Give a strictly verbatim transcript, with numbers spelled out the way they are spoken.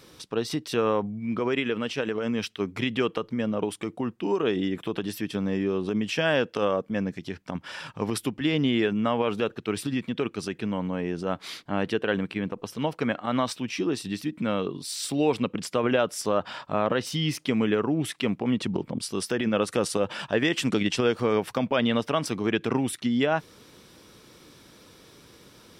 Спросить, говорили в начале войны, что грядет отмена русской культуры, и кто-то действительно ее замечает, отмены каких-то там выступлений, на ваш взгляд, который следит не только за кино, но и за театральными какими-то постановками. Она случилась, и действительно сложно представляться российским или русским. Помните, был там старинный рассказ Аверченко, где человек в компании иностранцев говорит «русский я».